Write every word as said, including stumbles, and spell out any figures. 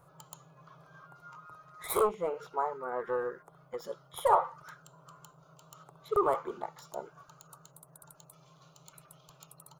She thinks my murder is a joke. She might be next then.